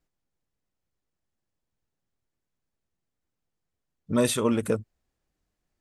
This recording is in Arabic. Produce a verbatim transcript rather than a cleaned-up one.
ماشي قول لي كده.